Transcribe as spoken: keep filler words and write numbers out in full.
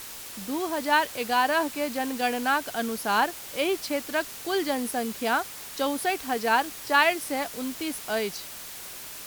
दू हजार एगारह के जनगणनाक अनुसार एहि क्षेत्रक कुल जनसंख्या चौंसठि हजार चारि सए उनतीस अछि।